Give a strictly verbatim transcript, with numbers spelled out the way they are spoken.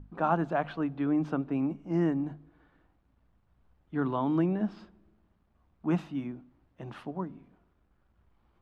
God is actually doing something in your loneliness with you and for you.